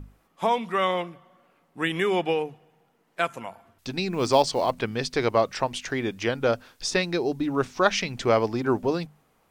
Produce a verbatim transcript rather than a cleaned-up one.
Homegrown, renewable ethanol. Dineen was also optimistic about Trump's trade agenda, saying it will be refreshing to have a leader willing